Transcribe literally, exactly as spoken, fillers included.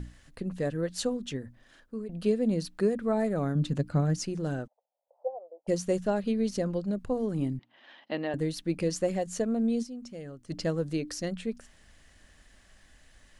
Confederate soldier who had given his good right arm to the cause he loved, some because they thought he resembled Napoleon, and others because they had some amusing tale to tell of the eccentric